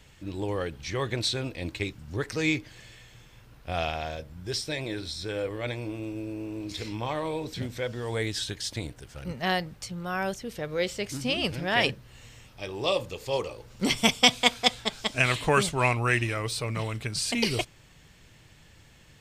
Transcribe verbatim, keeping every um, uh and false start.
Laura Jorgensen and Kate Brickley. Uh, this thing is uh, running tomorrow through February sixteenth. If I'm uh, tomorrow through February sixteenth, mm-hmm. right? Okay. I love the photo. And of course, we're on radio, so no one can see the.